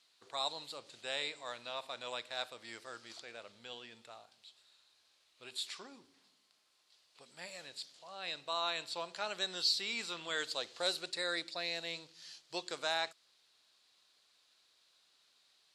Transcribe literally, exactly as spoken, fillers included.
The problems of today are enough. I know like half of you have heard me say that a million times. But it's true. But man, it's flying by. And so I'm kind of in this season where it's like presbytery planning, Book of Acts.